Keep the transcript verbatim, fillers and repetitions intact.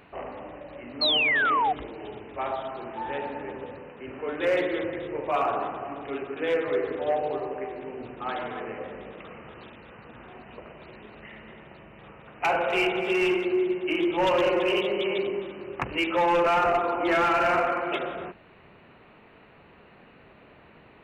Il nostro vescovo, Vasco Giuseppe, il collegio episcopale, tutto il clero e il popolo che tu hai eletto. Assisti i tuoi figli, Nicola, Chiara,